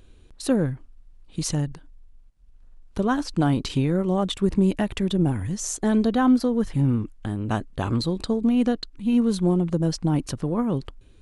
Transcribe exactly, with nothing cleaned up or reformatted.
"Sir," he said, "the last knight here lodged with me Ector de Maris, and a damsel with him, and that damsel told me that he was one of the best knights of the world.